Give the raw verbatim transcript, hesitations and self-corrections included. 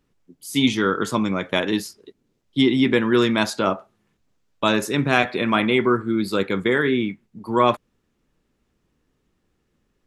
seizure or something like that. Is he, he had been really messed up by this impact, and my neighbor, who's like a very gruff